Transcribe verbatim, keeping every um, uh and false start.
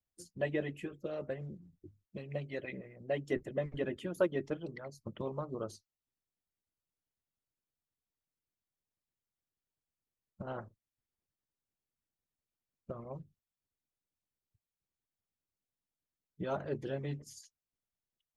Ne gerekiyorsa benim, benim ne, gere ne getirmem gerekiyorsa getiririm ya. Sıkıntı olmaz orası. Ha, tamam. Ya Edremit